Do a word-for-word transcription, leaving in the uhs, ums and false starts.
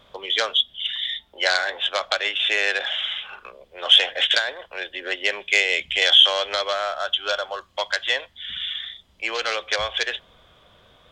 comissions ja ens va parèixer, no sé, estrany, és a dir, veiem que, que això anava a ajudar a molt poca gent, i bueno, el que vam fer és